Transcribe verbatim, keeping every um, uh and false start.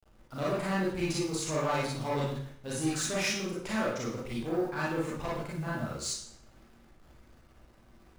Another kind of painting was to arise in Holland as the expression of the character of the people and of republican manners.